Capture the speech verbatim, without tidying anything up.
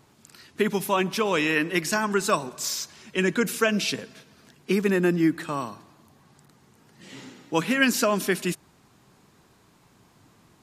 People find joy in exam results, in a good friendship, even in a new car. Well, here in Psalm fifty-three,